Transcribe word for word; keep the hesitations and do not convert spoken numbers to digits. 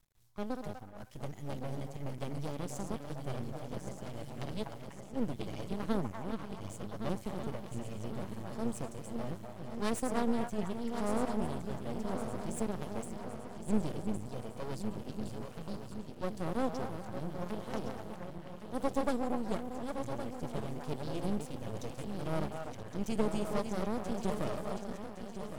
طلبتكم مؤكدا أن البيانات الميدانية رصدت أكثر من ثلاثة آلاف ميت منذ بداية العام، وليس الموافقة لكن يزيد عن خمسة آلاف وسبعمائة هكتار من الغابات والأراضي الزراعية، عندئذ زيادة التوازن البيئي وتراجع تنوع الحياة. هذا التدهور يأتي بعد ارتفاع كبير في درجة الحرارة وامتداد فترات الجفاف